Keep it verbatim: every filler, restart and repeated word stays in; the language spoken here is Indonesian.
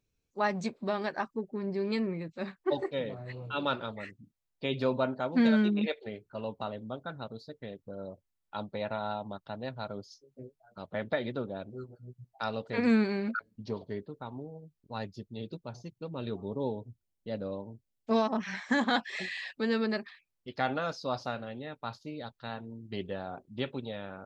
wajib banget aku kunjungin gitu. Oke, aman aman. Kayak jawaban kamu kayak nanti Hmm, mirip nih. Kalau Palembang kan harusnya kayak ke Ampera makannya harus uh, pempek gitu kan. Kalau kayak di mm-mm. Jogja itu kamu wajibnya itu pasti ke Malioboro, ya dong. Wah, bener-bener. Karena suasananya pasti akan beda. Dia punya